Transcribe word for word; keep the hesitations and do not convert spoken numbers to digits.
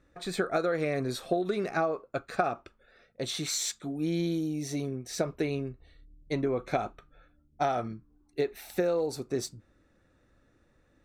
Just her other hand is holding out a cup, and she's squeezing something into a cup. Um, it fills with this